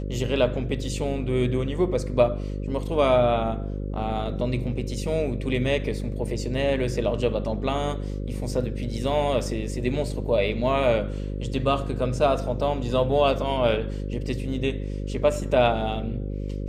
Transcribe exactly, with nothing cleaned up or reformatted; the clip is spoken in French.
gérer la compétition de, de haut niveau parce que bah, je me retrouve à, à- dans des compétitions où tous les mecs sont professionnels, c'est leur job à temps plein, ils font ça depuis dix ans, c'est c'est des monstres quoi. Et moi, euh, je débarque comme ça à trente ans en me disant, bon, attends, euh, j'ai peut-être une idée. Je sais pas si tu as